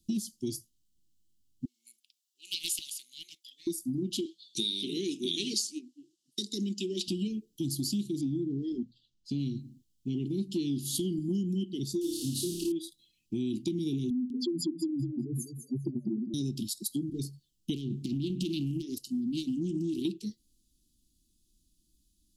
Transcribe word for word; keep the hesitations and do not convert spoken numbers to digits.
pues, una vez a la semana, tal vez mucho, pero ellos exactamente igual que yo, con sus hijos, y digo, wow, o sea, la verdad que son muy, muy parecidos a nosotros. El tema de la de otras costumbres, pero también tienen una gastronomía muy, muy rica.